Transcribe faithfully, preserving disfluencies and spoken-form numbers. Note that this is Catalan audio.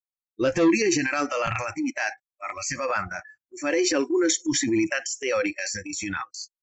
La teoria general de la relativitat, per la seva banda, ofereix algunes possibilitats teòriques addicionals.